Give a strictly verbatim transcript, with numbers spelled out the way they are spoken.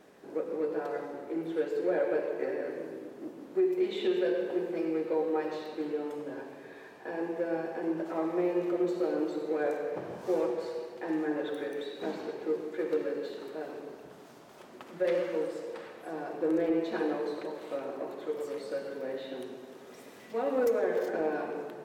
what our interests were, but uh, with issues that we think we go much beyond that. And, uh, and our main concerns were quotes and manuscripts as the privileged uh, vehicles, uh, the main channels of, uh, of truth circulation. While we were uh,